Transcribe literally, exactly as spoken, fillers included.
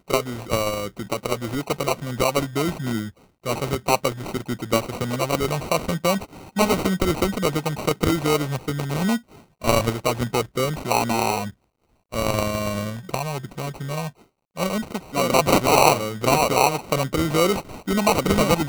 traduz, uh, tentar traduzir o Campeonato Mundial vale dois mil. Então essas etapas de circuito dessa semana valeram bastante tanto, mas vai ser interessante, o Brasil conquista três horas no feminino, uh, resultados importantes lá na... Uh, calma, arbitragem não... Uh, antes que eu... Uh, durante a aula foram três horas, e numa masculina